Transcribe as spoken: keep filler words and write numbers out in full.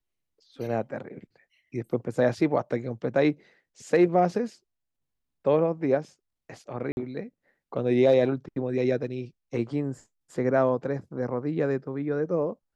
Suena terrible. Y después empezáis así, pues hasta que completáis seis bases todos los días. Es horrible. Cuando llegáis al último día ya tenéis quince grados tres de rodilla, de tobillo, de todo.